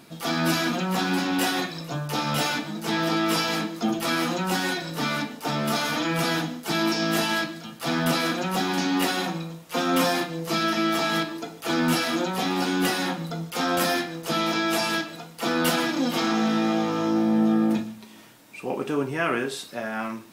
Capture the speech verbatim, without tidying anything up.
So what we're doing here is um,